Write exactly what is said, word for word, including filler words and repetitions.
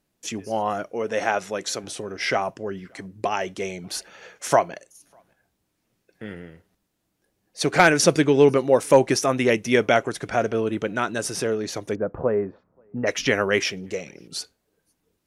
if you want, or they have like some sort of shop where you can buy games from it. Mm-hmm. So kind of something a little bit more focused on the idea of backwards compatibility, but not necessarily something that plays next generation games.